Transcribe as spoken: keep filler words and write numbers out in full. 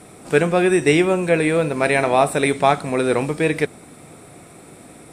பெரும்பகுதி தெய்வங்களையோ இந்த மாதிரியான வாசலையோ பார்க்கும் பொழுது ரொம்ப பேருக்கு